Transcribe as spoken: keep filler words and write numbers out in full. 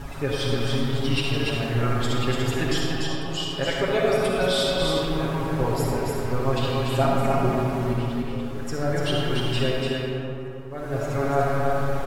Pierwszy dzień dziś, kiedy nagrywamy jeszcze pierwszy stycznia. Rekordową sprzedaż w Polsce z wiadomością za zakup. Akcjonariusze, którzy dzisiaj ładna strona